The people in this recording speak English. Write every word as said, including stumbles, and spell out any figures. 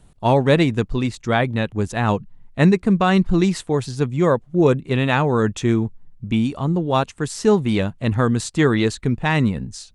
Already the police dragnet was out, and the combined police forces of Europe would, in an hour or two, be on the watch for Sylvia and her mysterious companions.